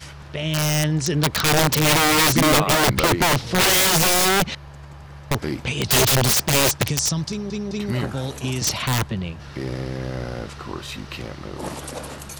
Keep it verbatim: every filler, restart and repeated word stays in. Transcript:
fans and the commentators and the, and the people freezing. Pay attention to space because something horrible is happening. Yeah, of course you can't move.